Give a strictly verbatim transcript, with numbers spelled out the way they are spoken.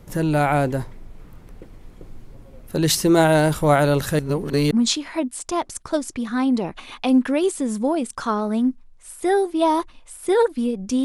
لا عادة. فالاجتماع يا إخوة على الخير ضروري. When she heard steps close behind her and Grace's voice calling, Sylvia, Sylvia, dear.